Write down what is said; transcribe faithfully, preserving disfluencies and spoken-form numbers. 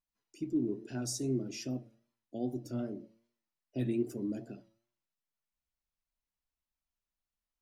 People were passing my shop all the time, heading for Mecca.